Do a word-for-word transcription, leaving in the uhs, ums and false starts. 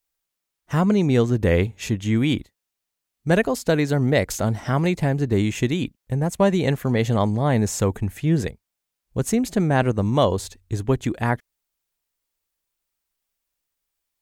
How many meals a day should you eat? Medical studies are mixed on how many times a day you should eat, and that's why the information online is so confusing. What seems to matter the most is what you actually